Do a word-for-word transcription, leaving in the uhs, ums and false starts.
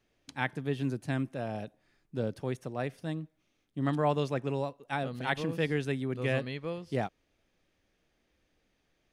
Activision's attempt at the Toys to Life thing. You remember all those like little uh, action figures that you would those get? Amiibos? Yeah.